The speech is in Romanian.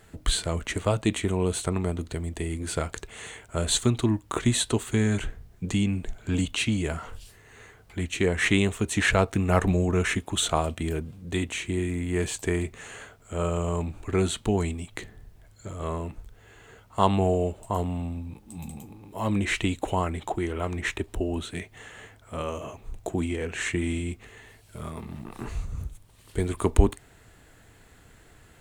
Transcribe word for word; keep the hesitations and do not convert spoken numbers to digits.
sau ceva de genul ăsta, nu mi-aduc de aminte exact. Sfântul Cristofer din Licia. Licia și e înfățișat în armură și cu sabie, deci este uh, războinic. Uh, am, o, am, am niște icoane cu el, am niște poze uh, cu el și um, pentru că pot